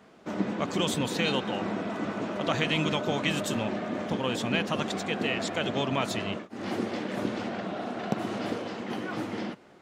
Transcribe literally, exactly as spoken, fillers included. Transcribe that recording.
まあ、クロスの精度とあとはヘディングのこう技術のところですよね。叩きつけてしっかりとゴールマーチに。